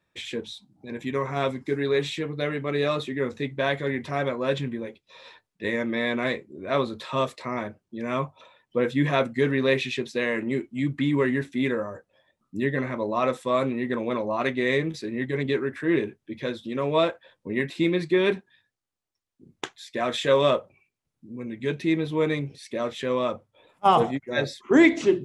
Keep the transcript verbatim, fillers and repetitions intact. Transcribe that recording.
relationships. And if you don't have a good relationship with everybody else, you're going to think back on your time at Legend and be like, damn, man, I that was a tough time, you know? But if you have good relationships there and you you be where your feet are, you're going to have a lot of fun and you're going to win a lot of games and you're going to get recruited because you know what? When your team is good, scouts show up. When the good team is winning, scouts show up. Oh, so if you guys preach it.